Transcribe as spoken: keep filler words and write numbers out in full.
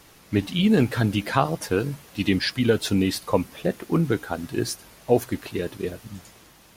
Mit ihnen kann die Karte, die dem Spieler zunächst komplett unbekannt ist, aufgeklärt werden.